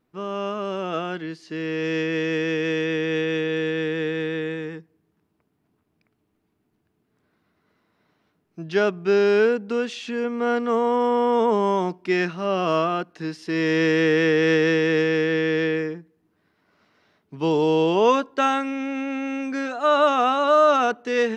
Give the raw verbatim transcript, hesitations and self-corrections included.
वार से जब दुश्मनों के हाथ से वो तंग आते